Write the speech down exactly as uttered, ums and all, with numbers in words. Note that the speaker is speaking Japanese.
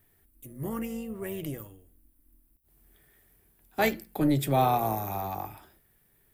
Morning Radio。はい、こんにちは。